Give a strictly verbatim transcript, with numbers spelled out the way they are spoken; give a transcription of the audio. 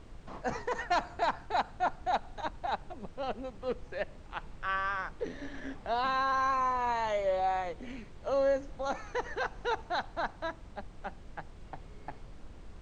Mano do céu. Ai, ai. O respo...